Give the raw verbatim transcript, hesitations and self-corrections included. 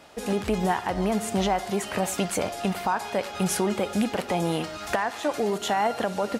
Липидный обмен снижает риск развития инфаркта, инсульта, гипертонии. Также улучшает работу